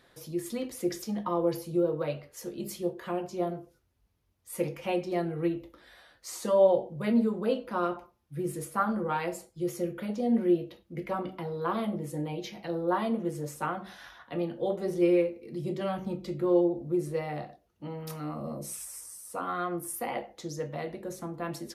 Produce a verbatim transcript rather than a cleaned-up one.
You sleep sixteen hours, you're awake. So it's your circadian, circadian rhythm. So when you wake up with the sunrise, your circadian rhythm become aligned with the nature, aligned with the sun. I mean, obviously, you do not need to go with the um, sunset to the bed, because sometimes it's